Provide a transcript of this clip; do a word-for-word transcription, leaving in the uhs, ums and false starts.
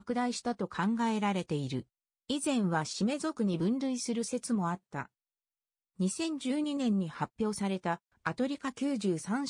拡大したと考えられている。以前はシメ属に分類する説もあった。にせんじゅうにねんに発表されたアトリカきゅうじゅうさん